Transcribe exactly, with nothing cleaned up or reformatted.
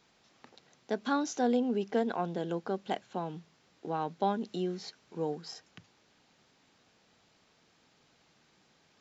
the Pound sterling weakened on the local platform while bond yields rose